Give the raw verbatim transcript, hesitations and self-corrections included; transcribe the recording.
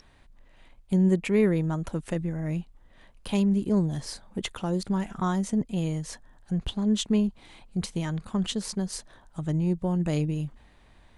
In the dreary month of February came the illness which closed my eyes and ears and plunged me into the unconsciousness of a newborn baby.